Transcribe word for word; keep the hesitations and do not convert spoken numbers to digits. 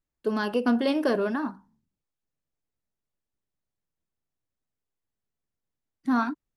तुम आके कंप्लेन करो ना। हाँ।